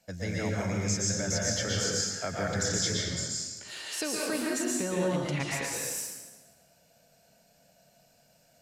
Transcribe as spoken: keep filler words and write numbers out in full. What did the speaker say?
and they don't believe this is in the best interests of their constituents. So for this bill in Texas,